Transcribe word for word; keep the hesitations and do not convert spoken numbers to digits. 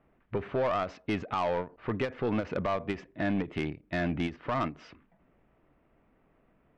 before us is our forgetfulness about this enmity and these fronts.